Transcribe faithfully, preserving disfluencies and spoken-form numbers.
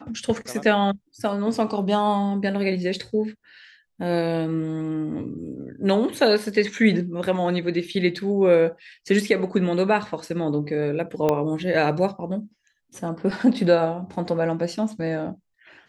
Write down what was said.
Je trouve que Ça c'était va? un, c'est un- non, c'est encore bien, bien organisé, je trouve. Euh, non, ça, c'était fluide, vraiment au niveau des fils et tout. euh, c'est juste qu'il y a beaucoup de monde au bar, forcément. Donc euh, là, pour avoir à manger, à boire, pardon, c'est un peu, tu dois prendre ton mal en patience, mais euh,